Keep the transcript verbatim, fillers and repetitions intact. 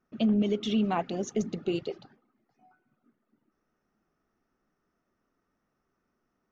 in military matters is debated.